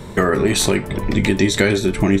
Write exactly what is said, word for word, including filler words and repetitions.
or at least like to get these guys to twenty.